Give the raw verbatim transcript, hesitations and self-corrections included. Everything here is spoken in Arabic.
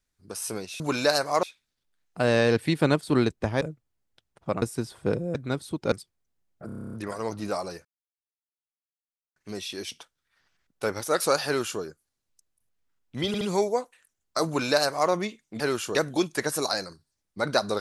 بس ماشي، واللاعب عربي. آه، الفيفا نفسه الاتحاد فرنسي في نفسه تأسس. دي معلومة جديدة عليا. ماشي قشطة. طيب هسألك سؤال حلو شوية. مين مين هو أول لاعب عربي حلو شوية جاب جون في كأس العالم؟ مجدي عبد